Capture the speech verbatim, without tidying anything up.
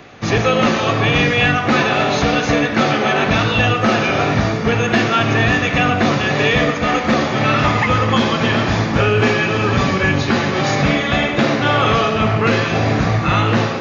She's a little baby and a fighter. Should have seen it coming when I got a little brighter. With an M I ten in California, day was gonna come when I was gonna mourn you. The little loaded she was stealing another breath.